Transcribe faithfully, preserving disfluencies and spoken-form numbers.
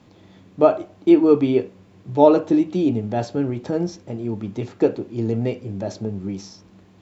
but it will be volatility in investment returns and it will be difficult to eliminate investment risk